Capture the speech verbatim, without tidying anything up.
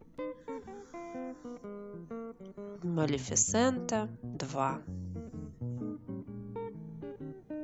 Малефисента два.